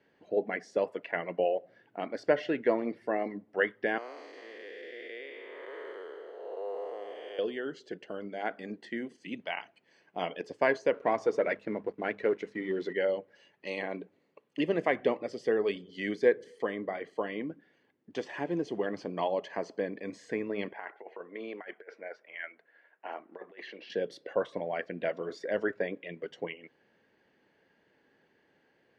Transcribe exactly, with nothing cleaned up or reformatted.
hold myself accountable, um, especially going from breakdown failures to turn that into feedback. Um, it's a five-step process that I came up with my coach a few years ago, and even if I don't necessarily use it frame by frame, just having this awareness and knowledge has been insanely impactful for me, my business, and um, relationships, personal life endeavors, everything in between.